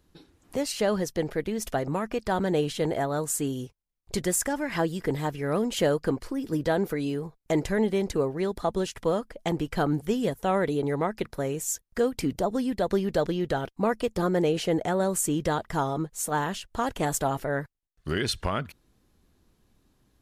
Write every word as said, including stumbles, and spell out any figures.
This show has been produced by Market Domination, L L C. To discover how you can have your own show completely done for you and turn it into a real published book and become the authority in your marketplace, go to w w w dot market domination l l c dot com slash podcast offer. This podcast